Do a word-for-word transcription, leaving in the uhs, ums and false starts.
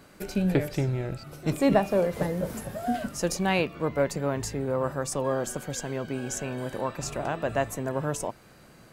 Fifteen years. Fifteen years. See, that's why we're friends. So tonight we're about to go into a rehearsal where it's the first time you'll be singing with orchestra, but that's in the rehearsal.